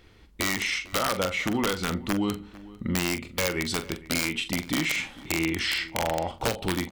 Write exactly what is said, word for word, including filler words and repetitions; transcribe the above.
és ráadásul ezen túl még elvégzett egy pé há dét is, és a katolikus